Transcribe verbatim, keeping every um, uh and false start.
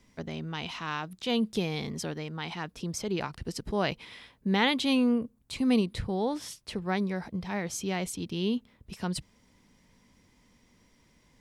or they might have Jenkins, or they might have TeamCity, Octopus Deploy. Managing too many tools to run your entire C I C D becomes